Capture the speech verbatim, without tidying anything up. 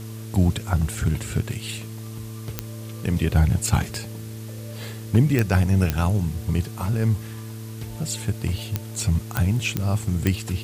gut anfühlt für dich. Nimm dir deine Zeit. Nimm dir deinen Raum mit allem, was für dich zum Einschlafen wichtig